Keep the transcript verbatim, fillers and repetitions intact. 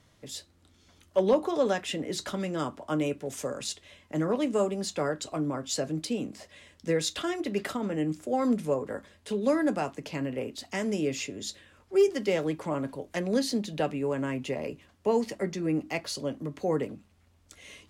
A local election is coming up on April first, and early voting starts on March seventeenth. There's time to become an informed voter, to learn about the candidates and the issues. Read the Daily Chronicle and listen to W N I J. Both are doing excellent reporting.